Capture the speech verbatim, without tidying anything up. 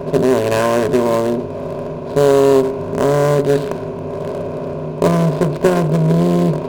to do it, I want to do all these. So, uh, just uh, subscribe to me.